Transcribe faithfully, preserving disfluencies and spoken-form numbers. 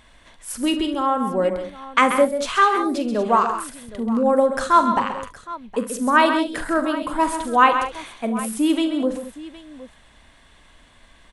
Sweeping onward, as if challenging the rocks to mortal combat, its mighty curving crest white and seething with